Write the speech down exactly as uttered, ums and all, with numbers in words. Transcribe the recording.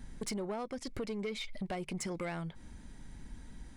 Put in a well-buttered pudding dish and bake until brown.